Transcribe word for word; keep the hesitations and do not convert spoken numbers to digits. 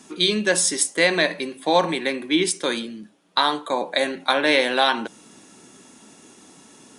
Indas sisteme informi lingvistojn ankaŭ en aliaj landoj.